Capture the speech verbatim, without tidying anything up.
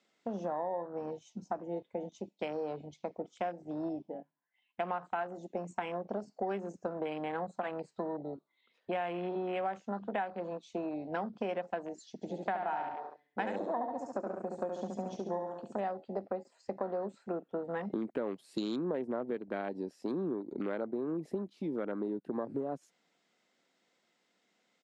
é jovem, a gente não sabe direito o que a gente quer, a gente quer curtir a vida. É uma fase de pensar em outras coisas também, né? Não só em estudo. E aí eu acho natural que a gente não queira fazer esse tipo de trabalho. Mas é bom que esse seu professor te incentivou, porque foi algo que depois você colheu os frutos, né? Então, sim, mas na verdade, assim, não era bem um incentivo, era meio que uma ameaça.